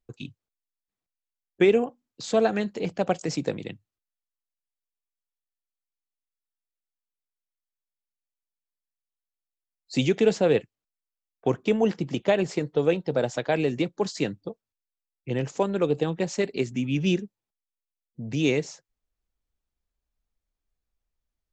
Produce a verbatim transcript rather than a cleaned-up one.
aquí. Pero solamente esta partecita, miren. Si yo quiero saber por qué multiplicar el ciento veinte para sacarle el diez por ciento, en el fondo lo que tengo que hacer es dividir diez